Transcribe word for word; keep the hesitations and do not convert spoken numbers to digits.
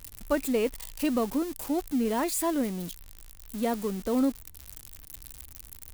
आपटलेत हे बघून खूप निराश झालोय मी. या गुंतवणूक